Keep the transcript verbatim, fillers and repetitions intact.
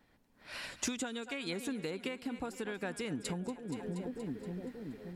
주 전역에 육십사 개의 캠퍼스를 가진 전국